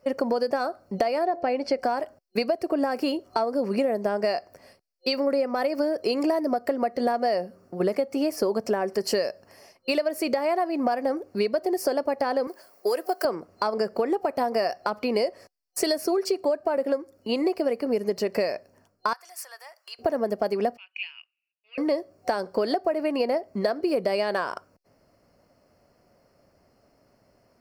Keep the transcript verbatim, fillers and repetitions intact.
இருக்கும்போதுதான் Diana பயணிச்ச car விபத்துக்குள்ளாகி அவங்க உயிரிழந்தாங்க. இவங்களுடைய மறைவு இங்கிலாந்து மக்கள் மட்டும் இல்லாம உலகத்தையே சோகத்துல ஆழ்த்துச்சு. இளவரசி டயானாவின் மரணம் விபத்துன்னு சொல்லப்பட்டாலும் ஒரு பக்கம் அவங்க கொல்லப்பட்டாங்க அப்படின்னு சில சூழ்ச்சி கோட்பாடுகளும் இன்னைக்கு வரைக்கும் இருந்துட்டு இருக்கு. அதுல சிலத இப்ப நம்ம அந்த பதிவுல பார்க்கலாம். ஒண்ணு, தான் கொல்லப்படுவேன் என நம்பிய டயானா.